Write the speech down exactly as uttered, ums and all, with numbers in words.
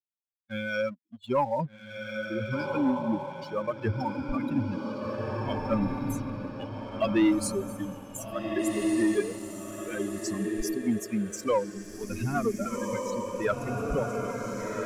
Eh, ja, det har jag väl gjort. Jag har varit i Hagaparken i Hagaparken. Ja, det är ju så fint faktiskt. Det är ju liksom, det stod en svingslag både här och där. Det är faktiskt inte det jag tänkte prata om.